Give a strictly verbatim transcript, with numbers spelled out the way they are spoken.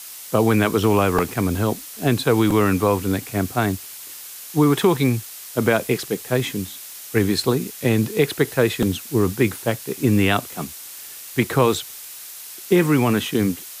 But when that was all over, I'd come and help. And so we were involved in that campaign. We were talking about expectations previously, and expectations were a big factor in the outcome because everyone assumed